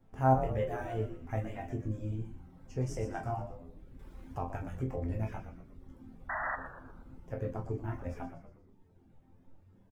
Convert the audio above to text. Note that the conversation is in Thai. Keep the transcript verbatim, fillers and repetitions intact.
ถ้าเป็นไปได้ภายในอาทิตย์นี้ช่วยเซ็นแล้วก็ตอบกลับมาที่ผมด้วยนะครับจะเป็นขอบคุณมากเลยครับ